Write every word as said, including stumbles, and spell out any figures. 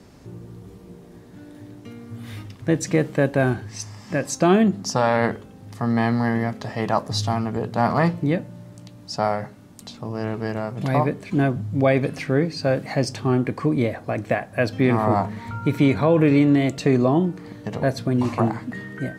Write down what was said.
Let's get that uh, that stone. So, from memory, we have to heat up the stone a bit, don't we? Yep. So, just a little bit over top. Wave it, no, wave it through so it has time to cool. Yeah, like that. That's beautiful. Right. If you hold it in there too long, It'll that's when you crack. can. Yeah.